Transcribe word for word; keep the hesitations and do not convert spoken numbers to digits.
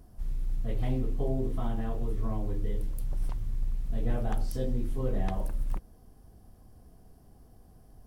They came to the pool to find out what was wrong with it. They got about seventy foot out.